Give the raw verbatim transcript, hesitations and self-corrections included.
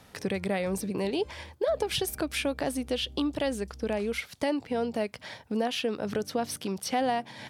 które grają z winyli. No a to wszystko przy okazji też imprezy, która już w ten piątek w naszym wrocławskim Ciele